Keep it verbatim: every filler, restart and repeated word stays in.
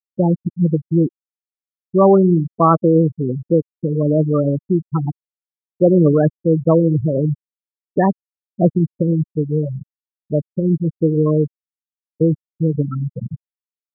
That's kind of great. Throwing bottles or books or whatever at a teapot, getting arrested, going home. That doesn't change the world. What changes the world is organizing.